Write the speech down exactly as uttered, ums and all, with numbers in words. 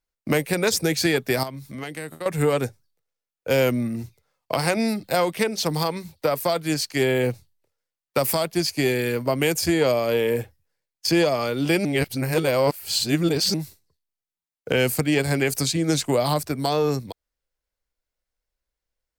Man kan næsten ikke se, at det er ham, men man kan godt høre det. Øhm, og han er jo kendt som ham, der faktisk, øh, der faktisk øh, var med til at, øh, til at linde en hel af Civilization. Øh, fordi at han efter sigende skulle have haft et meget...